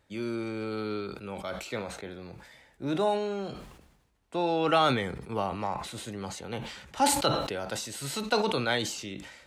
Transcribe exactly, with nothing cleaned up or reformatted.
いうのが来てますけれども、うどんとラーメンはまあすすりますよね。パスタって私すすったことないし、